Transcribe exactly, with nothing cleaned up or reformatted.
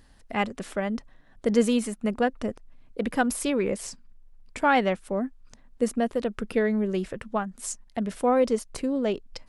added the friend. "The disease is neglected. It becomes serious. Try, therefore, this method of procuring relief at once, and before it is too late."